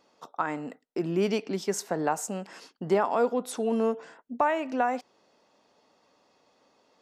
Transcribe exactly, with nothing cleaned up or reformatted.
ein ledigliches Verlassen der Eurozone bei gleich